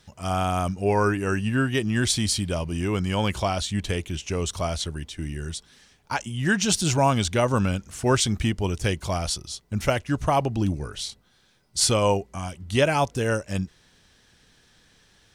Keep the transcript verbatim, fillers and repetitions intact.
um, or, or you're getting your C C W and the only class you take is Joe's class every two years, I, you're just as wrong as government forcing people to take classes. In fact, you're probably worse. So uh, get out there and